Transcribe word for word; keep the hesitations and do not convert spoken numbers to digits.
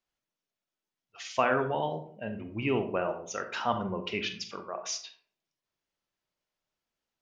The firewall and wheel wells are common locations for rust.